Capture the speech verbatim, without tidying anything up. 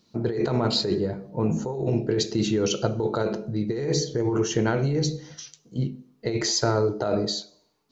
Dret a Marsella, on fou un prestigiós advocat d'idees revolucionàries i exaltades.